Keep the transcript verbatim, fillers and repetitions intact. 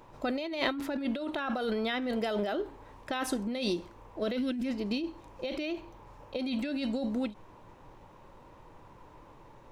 ko nene am fami dow tabal ñamirgal ngal kasuji nayi o regondirɗi ɗi ete eni jogi gobbuji